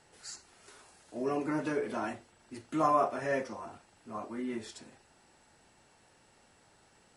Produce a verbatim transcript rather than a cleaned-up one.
All I'm going to do today is blow up a hairdryer like we used to.